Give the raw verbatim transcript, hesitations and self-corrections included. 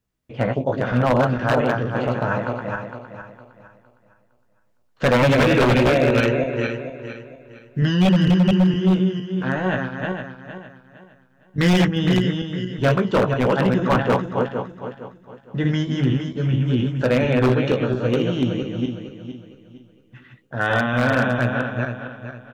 แข็งออกจากข้างนอกแล้วสุดท้ายเวลาสุดท้ายเขาตายเขาตายแสดงว่ายังไม่ได้ดูเลยมีอ่ามีมียังไม่จบยังอันนี้คือก่อนจบยังมีอีกยังมีอีกแสดงไงดูไม่จบเลยอ่า